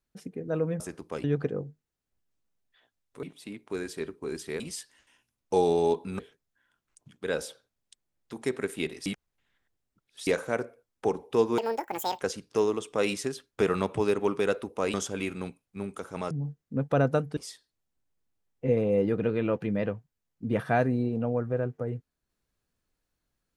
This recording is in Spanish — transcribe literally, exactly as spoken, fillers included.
así que da lo mismo, de tu país. Yo creo. Pues sí, puede ser, puede ser. O no. Verás, ¿tú qué prefieres? Viajar por todo el mundo, conocer casi todos los países, pero no poder volver a tu país, no salir nun- nunca jamás. No, no es para tanto. Eh, yo creo que lo primero, viajar y no volver al país.